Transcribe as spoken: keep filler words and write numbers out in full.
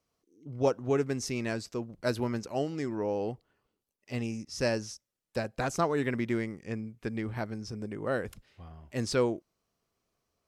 what would have been seen as the as women's only role, and he says that that's not what you're going to be doing in the new heavens and the new earth. Wow. And so